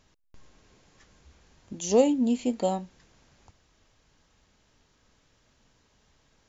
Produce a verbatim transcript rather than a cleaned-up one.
джой нифига